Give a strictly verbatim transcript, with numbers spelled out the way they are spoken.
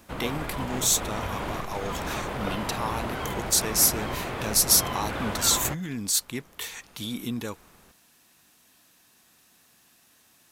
Denkmuster, aber auch mentale Prozesse, dass es Arten des Fühlens gibt, die in der